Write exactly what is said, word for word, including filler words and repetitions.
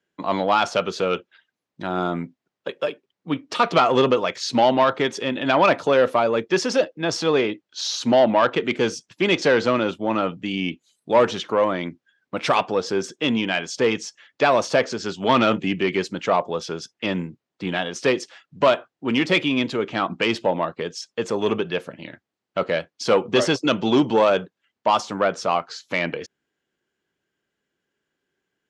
on the last episode, um, like, like we talked about a little bit like small markets. And, and I want to clarify, like, this isn't necessarily a small market because Phoenix, Arizona is one of the largest growing metropolises in the United States. Dallas, Texas is one of the biggest metropolises in the United States. But when you're taking into account baseball markets, it's a little bit different here. Okay. So this right. isn't a blue blood Boston Red Sox fan base.